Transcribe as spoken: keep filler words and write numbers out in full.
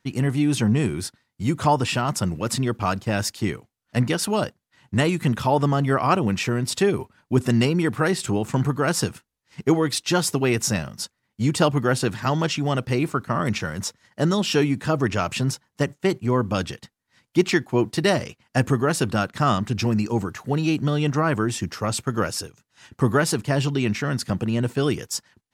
interviews or news, you call the shots on what's in your podcast queue. And guess what? Now you can call them on your auto insurance too, with the Name Your Price tool from Progressive. It works just the way it sounds. You tell Progressive how much you want to pay for car insurance, and they'll show you coverage options that fit your budget. Get your quote today at Progressive dot com to join the over twenty-eight million drivers who trust Progressive. Progressive Casualty Insurance Company and Affiliates.